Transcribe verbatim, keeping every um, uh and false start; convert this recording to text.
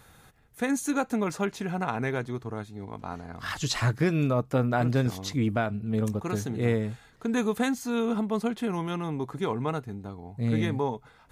펜스 같은 걸 설치를 하나 안 해가지고 돌아가신 경우가 많아요. 아주 작은 어떤 안전수칙 그렇죠. 위반 이런 것들. 그렇습니다. 예. 근데 그 펜스 한번 설치해 놓으면은 뭐 그게 얼마나 된다고. 예. 그게 뭐